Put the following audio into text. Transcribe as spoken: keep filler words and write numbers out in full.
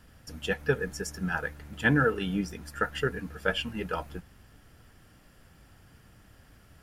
It is objective and systematic, generally using structured and professionally adopted